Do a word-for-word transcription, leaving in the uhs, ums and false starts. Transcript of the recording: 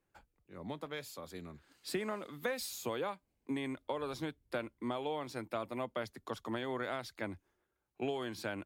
Joo, monta vessaa siinä on? Siinä on vessoja, niin odotas nytten, mä luon sen täältä nopeasti, koska mä juuri äsken luin sen